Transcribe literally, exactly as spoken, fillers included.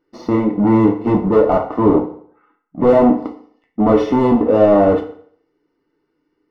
see we give the approve. Then machine uh,